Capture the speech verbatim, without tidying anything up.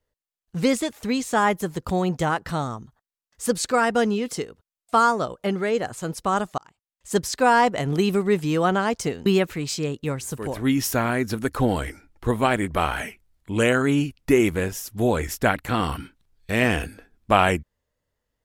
Visit three sides of the coin dot com. Subscribe on YouTube. Follow and rate us on Spotify. Subscribe and leave a review on iTunes. We appreciate your support. For Three Sides of the Coin, provided by Larry Davis Voice dot com and by